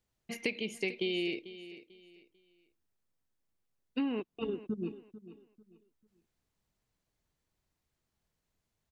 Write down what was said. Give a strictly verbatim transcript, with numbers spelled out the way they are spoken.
素敵素敵。うんうんうん。